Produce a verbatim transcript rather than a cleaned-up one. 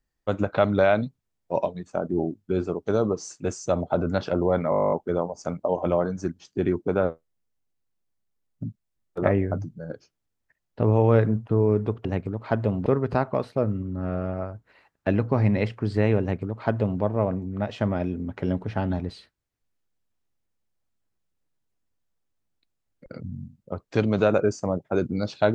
بدله كامله يعني، او قميص عادي وبليزر وكده، بس لسه ما حددناش الوان او أو كده مثلا، او لو هننزل نشتري وكده. لا ما ايوه. حددناش. طب هو انتوا الدكتور اللي هيجيب لكم حد من الدكتور بتاعكم اصلا آه، قال لكم هيناقشكوا ازاي، ولا هيجيب لكم حد من بره، ولا المناقشه ما ما كلمكوش عنها لسه؟ الترم ده لا لسه ما حددناش حاجه.